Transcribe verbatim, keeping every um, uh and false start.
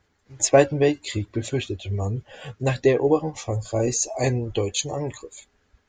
Im Zweiten Weltkrieg befürchtete man nach der Eroberung Frankreichs einen deutschen Angriff.